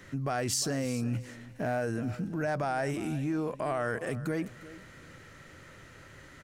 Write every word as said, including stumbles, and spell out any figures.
by saying, uh, Rabbi, you are a great